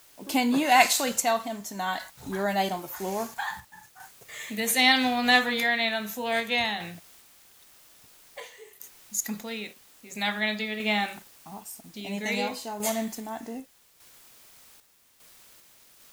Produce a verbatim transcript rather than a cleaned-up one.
Can you actually tell him to not urinate on the floor? This animal will never urinate on the floor again. It's complete. He's never going to do it again. Awesome. Do you Anything agree? else y'all want him to not do?